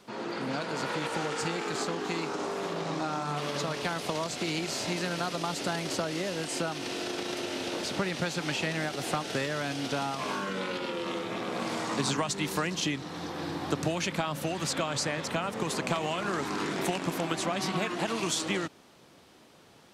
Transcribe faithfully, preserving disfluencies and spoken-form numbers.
Yeah, there's a few forwards here. Kasuki, uh, sorry, Karen Filosky, he's he's in another Mustang. So yeah, that's um, it's a pretty impressive machinery up the front there. And uh, this is Rusty French in the Porsche car for the Sky Sands car. Of course, the co-owner of Ford Performance Racing had, had a little steer.